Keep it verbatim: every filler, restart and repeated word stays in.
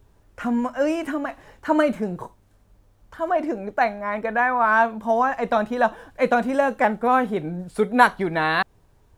ทำเอ้ยทำไมทำไมถึงทำไมถึงแต่งงานกันได้วะเพราะว่าไอตอนที่เราไอตอนที่เลิกกันก็เห็นสุดหนักอยู่นะ